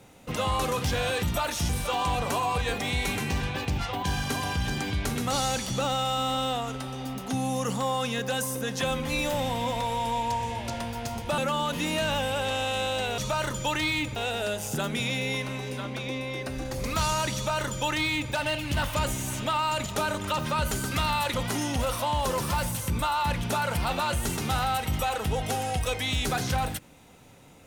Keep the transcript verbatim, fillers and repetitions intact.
دار و چک بر شزارهای مین، مرگ بر گورهای دست جمعی و برادیه بر برید زمین، مرگ بر بریدن نفس، مرگ بر قفس، مرگ و کوه خار و خس، مرگ بر هوس، مرگ بر حقوق بی بشر.